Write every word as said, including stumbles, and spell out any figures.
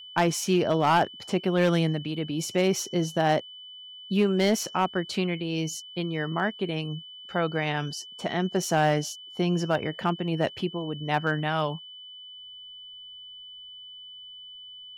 I see a lot, particularly in the B two B space, is that you miss opportunities in your marketing programs to emphasize things about your company that people would never know.